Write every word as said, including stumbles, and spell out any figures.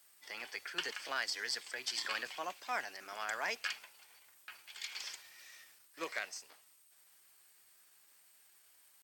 Thing if the crew that flies her is afraid she's going to fall apart on them, am I right? Look, Anderson.